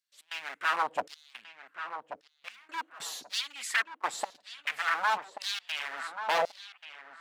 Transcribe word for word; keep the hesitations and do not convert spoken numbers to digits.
ninety-seven percent of the United States